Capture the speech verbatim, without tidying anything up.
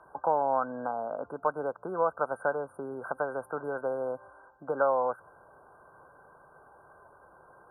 con eh, equipos directivos, profesores y jefes de estudios de, de los